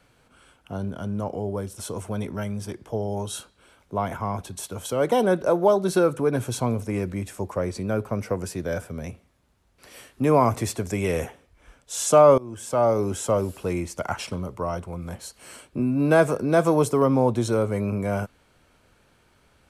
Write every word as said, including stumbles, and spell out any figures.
and, and not always the sort of when it rains it pours, light-hearted stuff. So again, a, a well-deserved winner for Song of the Year, Beautiful Crazy. No controversy there for me. New Artist of the Year. So, so, so pleased that Ashley McBryde won this. Never never was there a more deserving uh,